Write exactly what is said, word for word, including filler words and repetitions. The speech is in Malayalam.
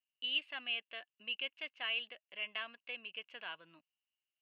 ഈ സമയത്ത് മികച്ച ചൈൽഡ് രണ്ടാമത്തെ മികച്ചതാവുന്നു.